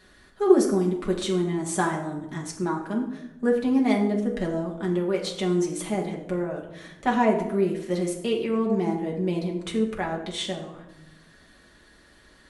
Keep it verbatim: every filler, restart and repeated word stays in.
"Who is going to put you in an asylum?" asked Malcolm, lifting an end of the pillow under which Jonesy's head had burrowed, to hide the grief that his eight-year-old manhood made him too proud to show.